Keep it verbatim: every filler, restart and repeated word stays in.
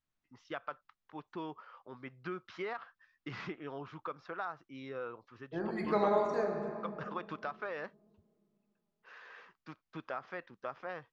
s'il n'y a pas de poteau, on met deux pierres et, et on joue comme cela. Et euh, on faisait du Et oui, comme à tombolo. l'ancienne. Oui, tout à fait, hein. Tout, tout à fait, tout à fait.